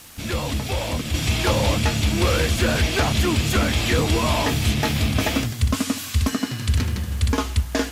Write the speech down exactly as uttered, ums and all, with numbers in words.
No more, no reason not to take you out.